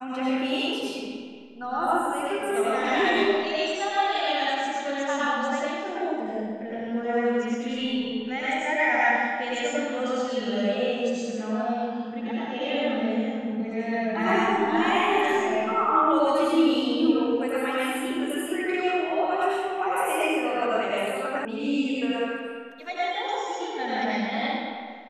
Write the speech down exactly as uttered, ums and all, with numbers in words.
Um dia quente? Nossa, sei que gostoso. E tem isso também, né? As nossas folhas de sabão sempre muda, para não correr o risco de, né, estragar. Pensa no doce de leite, senão brigadeiro mesmo, coisa mais Ah, não é básica. assim, ó, um bolo de ninho, coisa mais simples, assim, porque o bolo acho que não vai ser esse da da festa, só da comida. E vai ter docinho também, né?